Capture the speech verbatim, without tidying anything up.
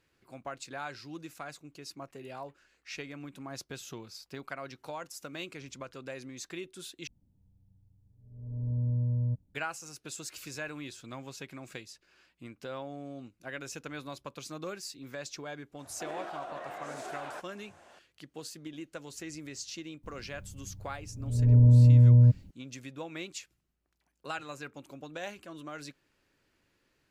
Compartilhar ajuda e faz com que esse material chegue a muito mais pessoas. Tem o canal de cortes também, que a gente bateu dez mil inscritos. E graças às pessoas que fizeram isso, não você que não fez. Então, agradecer também aos nossos patrocinadores, investweb ponto co, que é uma plataforma de crowdfunding que possibilita vocês investirem em projetos dos quais não seria possível individualmente. lar lazer ponto com ponto br, que é um dos maiores